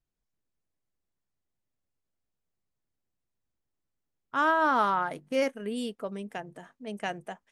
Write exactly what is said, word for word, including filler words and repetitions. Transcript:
Ay, qué rico, me encanta, me encanta.